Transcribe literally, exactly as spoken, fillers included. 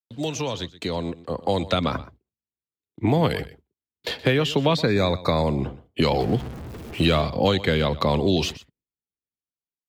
Mun suosikki on, on tämä. Moi. Hei, jos sun vasen jalka on joulu ja oikea jalka on uusi